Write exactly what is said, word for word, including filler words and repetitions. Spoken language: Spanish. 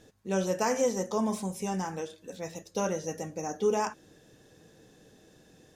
Los detalles de cómo funcionan los receptores de temperatura